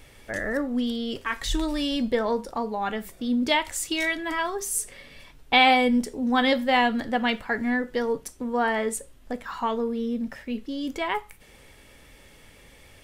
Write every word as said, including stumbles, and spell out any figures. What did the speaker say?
We actually build a lot of theme decks here in the house, and one of them that my partner built was like a Halloween creepy deck.